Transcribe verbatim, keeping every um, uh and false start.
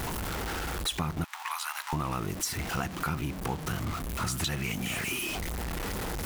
Spát na podlaze nebo na lavici, lepkavý potem a zdřevěnělý.